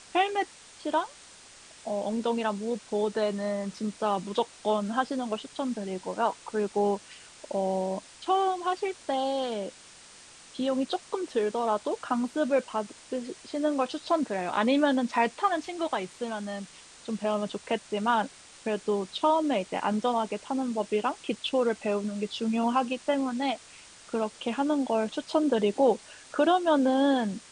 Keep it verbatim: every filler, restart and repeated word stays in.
헬멧이랑 어 엉덩이랑 무릎 보호대는 진짜 무조건 하시는 걸 추천드리고요. 그리고 어 처음 하실 때 비용이 쪼끔 들더라도 강습을 받으시는 걸 추천드려요. 아니면은 잘 타는 친구가 있으면은 좀 배우면 좋겠지만 그래도 처음에 이제 안전하게 타는 법이랑 기초를 배우는 게 중요하기 때문에 그렇게 하는 걸 추천드리고 그러면은